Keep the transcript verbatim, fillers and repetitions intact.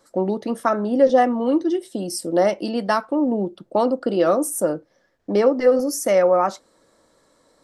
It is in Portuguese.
Com luto em família já é muito difícil, né? E lidar com luto quando criança, meu Deus do céu, eu acho